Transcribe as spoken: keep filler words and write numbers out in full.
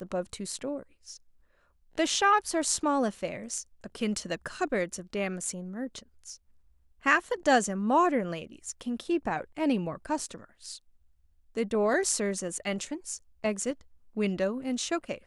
above two stories. The shops are small affairs, akin to the cupboards of Damascene merchants. Half a dozen modern ladies can keep out any more customers. The door serves as entrance, exit, window, and showcase.